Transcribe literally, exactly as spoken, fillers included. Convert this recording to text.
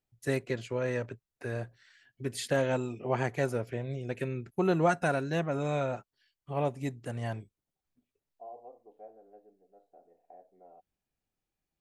بتذاكر شويه، بت بتشتغل وهكذا، فاهمني؟ لكن كل الوقت على اللعبه ده غلط جدا يعني. اه برضه فعلا لازم نمتع بين حياتنا